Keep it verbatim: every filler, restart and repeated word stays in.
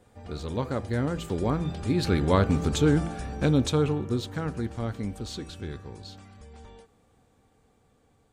There's a lock-up garage for one, easily widened for two, and in total there's currently parking for six vehicles.